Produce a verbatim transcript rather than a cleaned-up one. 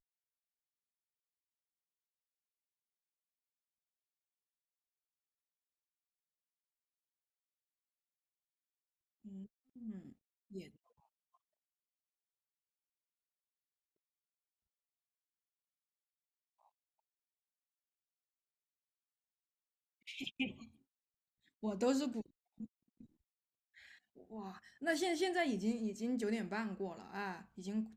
嗯嗯，也我都是不哇，那现现在已经已经九点半过了啊，已经